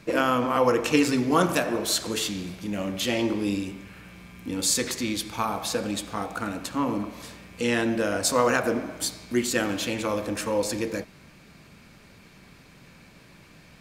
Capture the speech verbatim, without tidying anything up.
Um, I would occasionally want that real squishy, you know, jangly, you know, sixties pop, seventies pop kind of tone. And uh, so I would have to reach down and change all the controls to get that